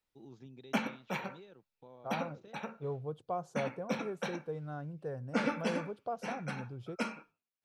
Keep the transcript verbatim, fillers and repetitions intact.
os ingredientes primeiro? Pode ser? Ah, eu vou te passar. Tem uma receita aí na internet, mas eu vou te passar a minha, do jeito